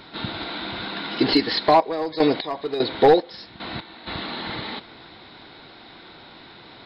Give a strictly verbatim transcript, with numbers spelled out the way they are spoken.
You can see the spot welds on the top of those bolts.